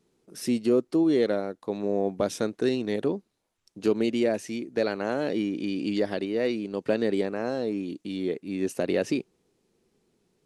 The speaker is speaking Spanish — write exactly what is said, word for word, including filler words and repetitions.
Si yo tuviera como bastante dinero, yo me iría así de la nada y, y- y viajaría y no planearía nada y, y- y estaría así.